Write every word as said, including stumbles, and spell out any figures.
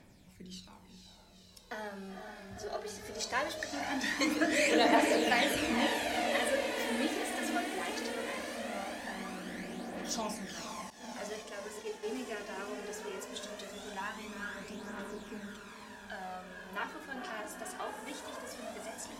Für die Stabisch. Ähm, so ob ich für die Stabisch sprechen kann oder was, ich weiß ich nicht. Also für mich ist das Wort Gleichstellung einfach nur ähm, Chancengleichheit. Also ich glaube, es geht weniger darum, dass wir jetzt bestimmte Regularien haben, die man ähm, nachverfolgen. Klar ist das auch wichtig, dass wir eine gesetzliche